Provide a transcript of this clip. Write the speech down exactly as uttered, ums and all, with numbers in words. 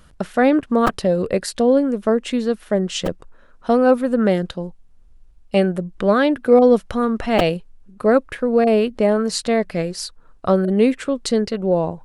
A framed motto extolling the virtues of friendship hung over the mantel, and the blind girl of Pompeii groped her way down the staircase on the neutral tinted wall.